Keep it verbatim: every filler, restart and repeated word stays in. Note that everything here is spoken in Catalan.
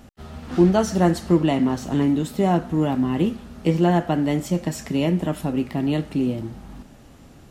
Un dels grans problemes en la indústria del programari és la dependència que es crea entre el fabricant i el client.